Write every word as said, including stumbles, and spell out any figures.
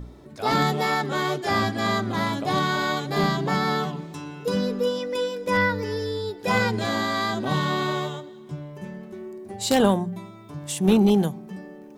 Dynamo, dynamo, dynamo. דידי מדרי דנמה. שלום, שמי נינו.